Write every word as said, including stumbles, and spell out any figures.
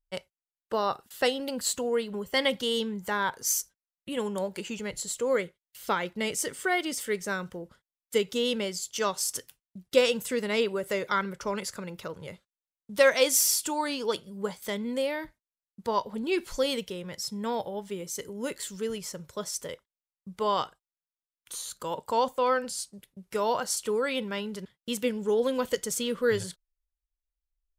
but finding story within a game that's, you know, not got huge amounts of story. Five Nights at Freddy's, for example. The game is just getting through the night without animatronics coming and killing you. There is story, like, within there, but when you play the game, it's not obvious. It looks really simplistic, but Scott Cawthorn's got a story in mind, and he's been rolling with it to see where his